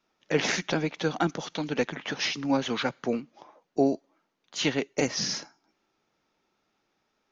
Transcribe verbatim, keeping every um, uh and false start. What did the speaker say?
Elle fut un vecteur important de la culture chinoise au Japon au - s.